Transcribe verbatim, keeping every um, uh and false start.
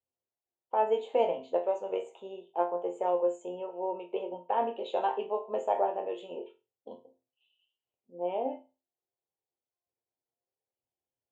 fazer diferente. Da próxima vez que acontecer algo assim, eu vou me perguntar, me questionar e vou começar a guardar meu dinheiro, né?